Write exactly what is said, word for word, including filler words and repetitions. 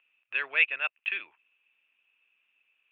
They're waking up too.